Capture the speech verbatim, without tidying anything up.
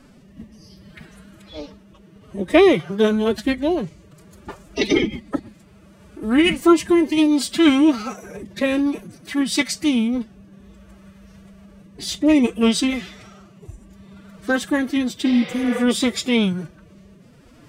Okay, then let's get going. Read First Corinthians two, ten through sixteen. Explain it, Lucy. First Corinthians two, ten through sixteen.